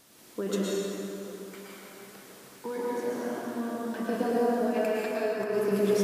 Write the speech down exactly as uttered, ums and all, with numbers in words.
Which or I think that